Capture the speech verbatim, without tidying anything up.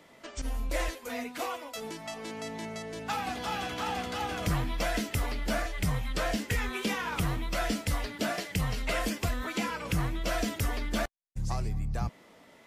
Get ready, come on. Oh, oh, oh, oh. Trumpet, trumpet, trumpet. Biggie out. Trumpet, trumpet, trumpet. Ese cuerpo ya lo. Trumpet, trumpet. All of these